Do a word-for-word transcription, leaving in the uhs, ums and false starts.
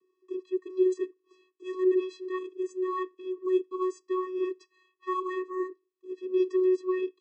if you can use it. Elimination diet is not a weight loss diet. However, if you need to lose weight,